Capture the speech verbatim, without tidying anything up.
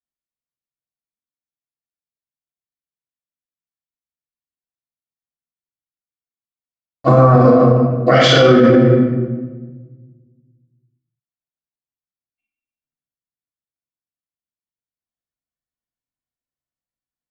آه وحشة أوي.